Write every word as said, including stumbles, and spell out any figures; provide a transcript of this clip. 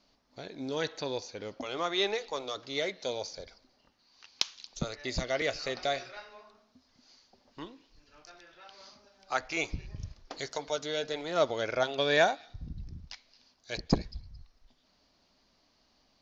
¿Vale? No es todo cero. El problema viene cuando aquí hay todo cero. O sea, aquí sacaría z. ¿Mm? Aquí es compatible determinado porque el rango de A es tres.